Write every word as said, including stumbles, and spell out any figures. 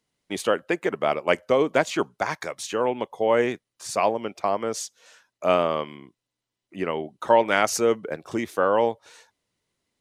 you start thinking about it, like though that's your backups: Gerald McCoy, Solomon Thomas, um, you know, Carl Nassib, and Cleve Farrell.